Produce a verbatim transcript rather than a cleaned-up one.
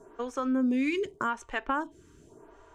Girls on the moon? Asked Peppa.